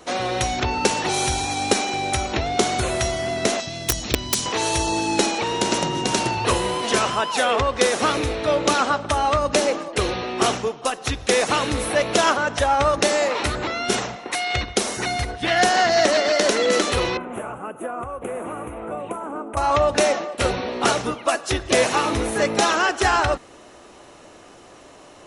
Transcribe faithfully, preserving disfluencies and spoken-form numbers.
चाहोगे हमको वहाँ पाओगे, तुम अब बच के हमसे कहाँ जाओगे। ये तुम जहाँ जाओगे हमको वहाँ पाओगे, तुम अब बच के हमसे कहाँ जाओगे।